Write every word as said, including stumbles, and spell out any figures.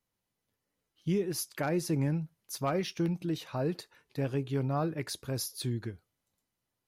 Hier ist Geisingen zweistündlich Halt der Regional-Express-Züge.